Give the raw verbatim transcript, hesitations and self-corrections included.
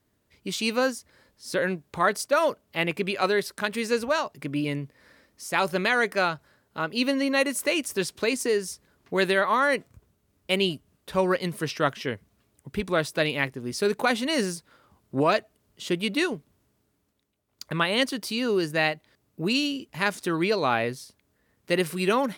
yeshivas. Certain parts don't. And it could be other countries as well. It could be in South America. Um, even in the United States, there's places where there aren't any Torah infrastructure, where people are studying actively. So the question is, what should you do? And my answer to you is that we have to realize that if we don't